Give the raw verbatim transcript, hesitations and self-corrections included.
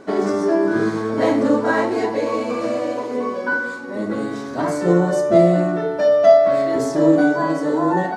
Wenn du bei mir bist, wenn ich rastlos bin, bist du die Reise ohne